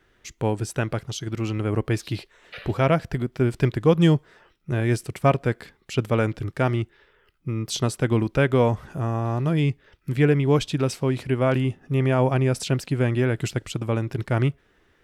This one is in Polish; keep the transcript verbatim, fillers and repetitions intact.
już po występach naszych drużyn w europejskich pucharach w tym tygodniu. Jest to czwartek przed walentynkami, trzynastego lutego, no i wiele miłości dla swoich rywali nie miał ani Jastrzębski Węgiel, jak już tak przed walentynkami.